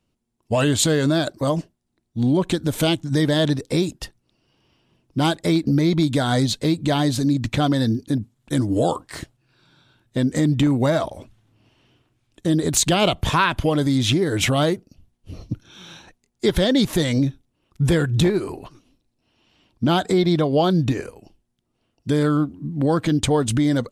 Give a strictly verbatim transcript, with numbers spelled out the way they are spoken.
Why are you saying that? Well, look at the fact that they've added eight. Not eight maybe guys, eight guys that need to come in and, and, and work and, and do well. And it's got to pop one of these years, right? If anything, they're due. Not eighty to one due. They're working towards being a,